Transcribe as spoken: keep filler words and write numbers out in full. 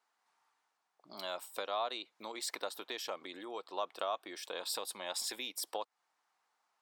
Ferrari, nu, izskatās, tur tiešām bija ļoti labi trāpījuši tajā saucamajā sweet spot.